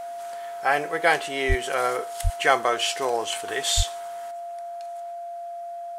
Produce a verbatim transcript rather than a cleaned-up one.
and we're going to use uh, jumbo straws for this.